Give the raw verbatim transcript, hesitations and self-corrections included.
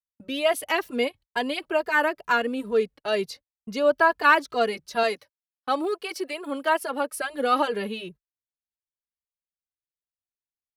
बीएसएफमे अनेक प्रकारक आर्मी होइत अछि जे ओतय काज करैत छथि, हमहुँ किछु दिन हुनका सभक सङ्ग रहल रही।